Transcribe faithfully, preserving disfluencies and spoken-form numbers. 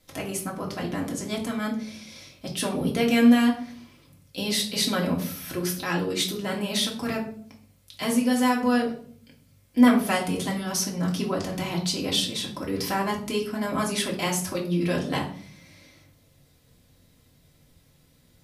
egész nap ott vagy bent az egyetemen, egy csomó idegennel, és, és nagyon frusztráló is tud lenni, és akkor ez igazából nem feltétlenül az, hogy na, ki volt a tehetséges, és akkor őt felvették, hanem az is, hogy ezt hogy gyűröd le.